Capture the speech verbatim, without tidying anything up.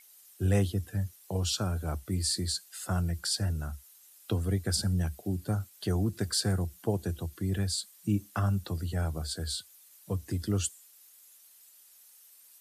Λέγεται όσα αγαπήσεις θα είναι ξένα. Το βρήκα σε μια κούτα και ούτε ξέρω πότε το πήρες ή αν το διάβασες. Ο τίτλος